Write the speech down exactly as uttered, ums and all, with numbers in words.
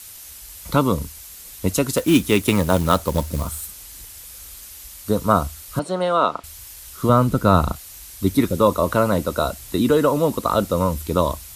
多分、めちゃくちゃいい経験になるなと思ってます。で、まあ、初めは、不安とか、できるかどうかわからないとかっていろいろ思うことあると思うんですけど、